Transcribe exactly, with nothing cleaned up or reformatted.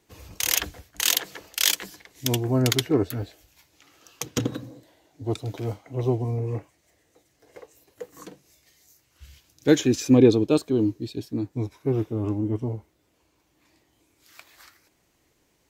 Надо момент еще раз снять. Потом, когда разобранный уже. Дальше, если самореза вытаскиваем, естественно. Ну, покажи, когда уже будет готово.